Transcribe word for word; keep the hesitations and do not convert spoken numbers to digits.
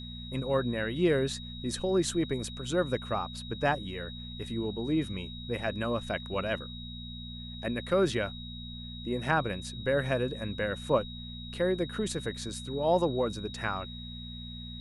In ordinary years, these holy sweepings preserve the crops, but that year, if you will believe me, they had no effect whatever. At Nicosia, the inhabitants, bareheaded and barefoot, carried the crucifixes through all the wards of the town